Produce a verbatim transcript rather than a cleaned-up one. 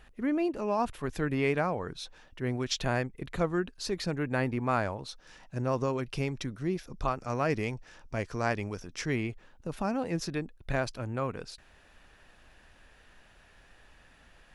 It remained aloft for thirty-eight hours, during which time it covered six hundred ninety miles, and although it came to grief upon alighting by colliding with a tree, the final incident passed unnoticed.